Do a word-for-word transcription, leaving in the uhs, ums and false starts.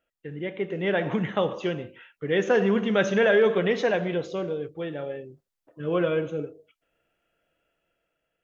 Tendría que tener algunas opciones. Pero esa de última, si no la veo con ella, la miro solo, después la, la vuelvo a ver solo.